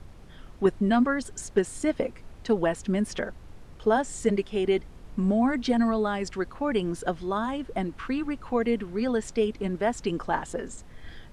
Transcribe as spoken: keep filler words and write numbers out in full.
with numbers specific to Westminster, plus syndicated more generalized recordings of live and pre-recorded real estate investing classes,